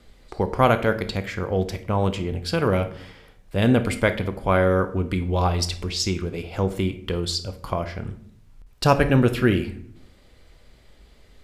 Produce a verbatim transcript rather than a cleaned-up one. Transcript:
poor product architecture, old technology, and et cetera, then the prospective acquirer would be wise to proceed with a healthy dose of caution. Topic number three.